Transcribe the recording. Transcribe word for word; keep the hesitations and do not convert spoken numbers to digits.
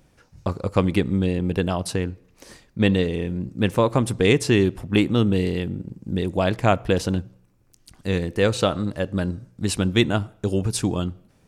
at, at komme igennem med, med den aftale. Men, øh, men for at komme tilbage til problemet med, med wildcard-pladserne, øh, det er jo sådan, at man, hvis man vinder Europaturen